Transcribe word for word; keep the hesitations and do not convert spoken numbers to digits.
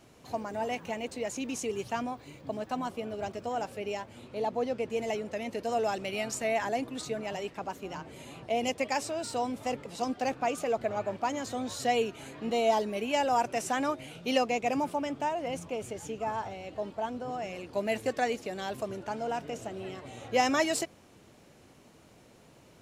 manuales que han hecho, y así visibilizamos, como estamos haciendo durante toda la feria, el apoyo que tiene el Ayuntamiento y todos los almerienses a la inclusión y a la discapacidad. En este caso son, son tres países los que nos acompañan, son seis de Almería, los artesanos, y lo que queremos fomentar es que se siga eh, comprando el comercio tradicional, fomentando la artesanía, y además yo sé